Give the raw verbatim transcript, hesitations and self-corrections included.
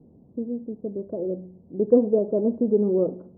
physics teacher break up with the because their chemistry didn't work.